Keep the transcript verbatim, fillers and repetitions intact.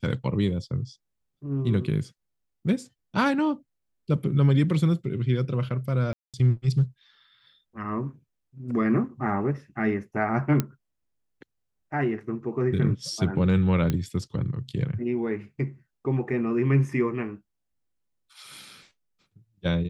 sea, de por vida, ¿sabes? Mm. Y no quieres. ¿Ves? Ah, no. La, la mayoría de personas prefieren trabajar para sí misma. Ah, bueno, a ver, ahí está. Ahí está un poco diferente. Se, se ponen moralistas cuando quieren. Sí, güey. Como que no dimensionan. Ya, ya.